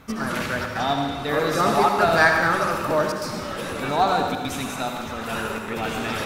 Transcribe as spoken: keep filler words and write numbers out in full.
Um, there is a lot of the background, of course. There's a lot of decent stuff until I started realizing it.